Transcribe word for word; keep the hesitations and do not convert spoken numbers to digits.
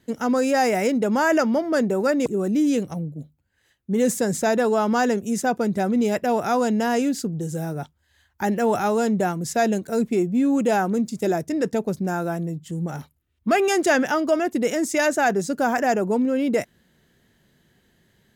amarya yayin da Malam Mamman Daura ne waliyin ango. Ministan sadarwa Malam Isa Fantamine ya ɗaura auren na Yusuf da Zara. An ɗaura auren da misalin ƙarfe biyu da minti talatin da takwas na ranar Juma'a. Manyan jami'an gwamnati da 'yan siyasa da suka haɗa da gwamnoni da